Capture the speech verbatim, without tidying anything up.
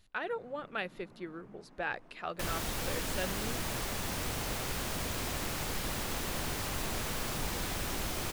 I don't want my fifty rubles back, Kalganov declared suddenly.